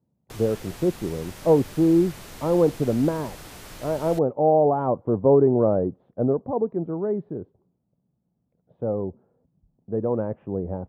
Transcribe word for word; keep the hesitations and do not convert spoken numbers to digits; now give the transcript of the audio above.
their constituents, oh, see, I went to the max. I, I went all out for voting rights, and the Republicans are racist. So they don't actually have